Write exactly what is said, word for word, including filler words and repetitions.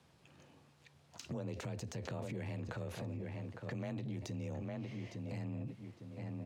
when they tried to take off your handcuff and commanded you to kneel, and and